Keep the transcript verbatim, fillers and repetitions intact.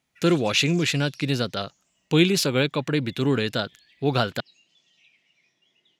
तर वॉशिंग मशिनांत कितें जाता, पयलीं सगळे कपडे भितूर उडयतात, वो घालतात.